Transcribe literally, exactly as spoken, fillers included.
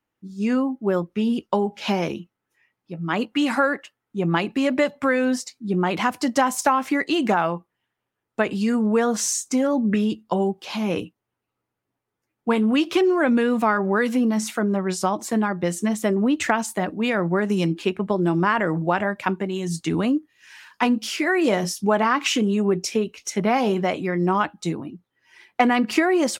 You will be okay. You might be hurt. You might be a bit bruised. You might have to dust off your ego, but you will still be okay. When we can remove our worthiness from the results in our business and we trust that we are worthy and capable no matter what our company is doing, I'm curious what action you would take today that you're not doing. And I'm curious